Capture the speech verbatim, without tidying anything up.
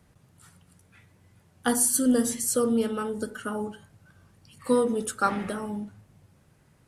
As soon as he saw me among the crowd, he called me to come down.